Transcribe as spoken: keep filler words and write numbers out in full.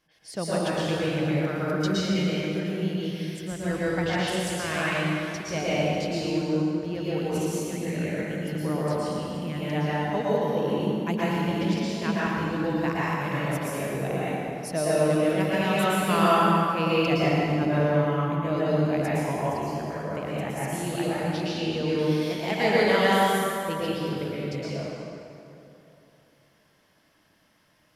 so much for being here, for tuning in, for giving me some of your precious time today to be a voice in the world. And uh, hopefully, I can be interesting enough to go back and it's the other way. So, if nothing else, Mom, hey, Dad, Mother, Mom, I know you guys are all doing your work. I see you, I appreciate you, and everyone else.